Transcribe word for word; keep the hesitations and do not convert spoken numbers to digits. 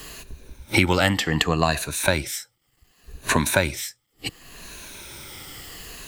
he will enter into a life of faith. From faith,